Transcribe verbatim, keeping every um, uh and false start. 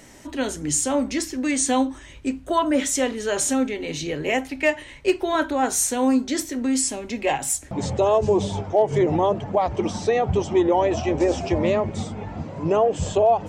transmissão, distribuição e comercialização de energia elétrica e com atuação em distribuição de gás. Estamos confirmando quatrocentos milhões de investimentos, não só